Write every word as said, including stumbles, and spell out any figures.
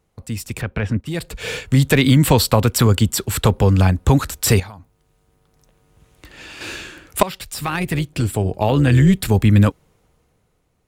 Statistiken präsentiert. Weitere Infos dazu gibt es auf toponline punkt c h. Fast zwei Drittel von allen Leuten, die bei einem